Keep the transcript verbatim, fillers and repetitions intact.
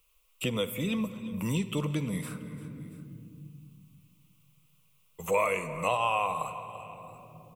Кінофільм «Дні Турбіних». Війна!